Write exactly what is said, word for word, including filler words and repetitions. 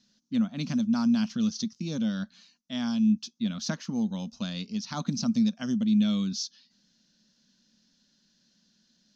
you know, any kind of non-naturalistic theater and, you know, sexual role play is how can something that everybody knows